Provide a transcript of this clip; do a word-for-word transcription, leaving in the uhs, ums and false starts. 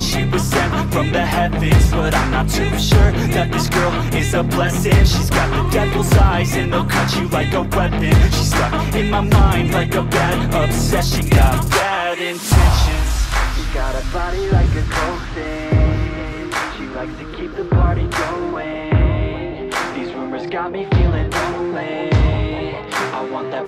She was sent from the heavens, but I'm not too sure that this girl is a blessing. She's got the devil's eyes and they'll cut you like a weapon. She's stuck in my mind like a bad obsession. Got bad intentions. She got a body like a coffin. She likes to keep the party going. These rumors got me feeling lonely. I want that